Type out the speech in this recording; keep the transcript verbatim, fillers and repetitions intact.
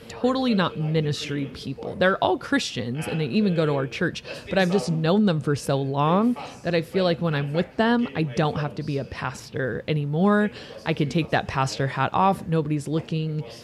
totally not ministry people. They're all Christians and they even go to our church, but I've just known them for so long that I feel like when I'm with them, I don't have to be a pastor anymore. I can take that pastor hat off. Nobody's looking